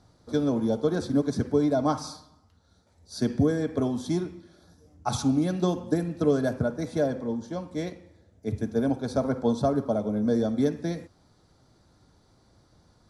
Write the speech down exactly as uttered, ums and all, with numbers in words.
obligatoria, sino que se puede ir a más. Se puede producir asumiendo dentro de la estrategia de producción que este, tenemos que ser responsables para con el medio ambiente.